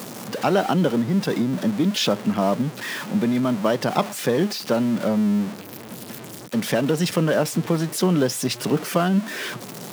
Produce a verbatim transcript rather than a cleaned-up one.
alle anderen hinter ihm einen Windschatten haben. Und wenn jemand weiter abfällt, dann ähm, entfernt er sich von der ersten Position, lässt sich zurückfallen